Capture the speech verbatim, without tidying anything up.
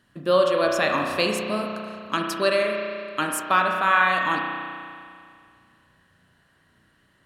Build your website on Facebook, on Twitter, on Spotify, on